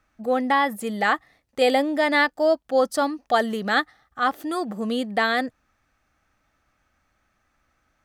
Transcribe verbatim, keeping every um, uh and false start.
गोन्डा जिल्ला तेलङ्गानाको पोचमपल्लीमा आफ्नो भूमि दान